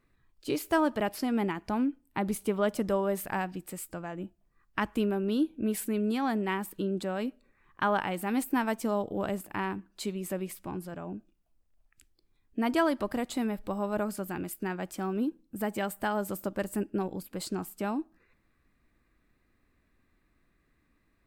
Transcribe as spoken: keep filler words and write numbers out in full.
Tiež stále pracujeme na tom, aby ste v lete do ú es á vycestovali. A tým my myslím nielen nás Enjoy, ale aj zamestnávateľov ú es á či vízových sponzorov. Naďalej pokračujeme v pohovoroch so zamestnávateľmi, zatiaľ stále so sto percent úspešnosťou.